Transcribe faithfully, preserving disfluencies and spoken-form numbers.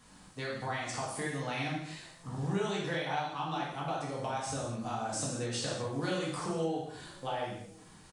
their brand. It's called Fear the Lamb. Really great. I, I'm like, I'm about to go buy some uh, some of their stuff, but really cool, like